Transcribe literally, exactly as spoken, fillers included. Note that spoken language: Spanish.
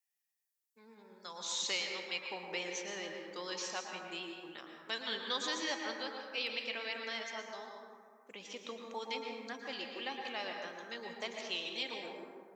Mm, No sé, no me convence del todo esa película. Bueno, no sé si de pronto es que yo me quiero ver una de esas dos, pero es que tú pones unas películas que la verdad no me gusta el género.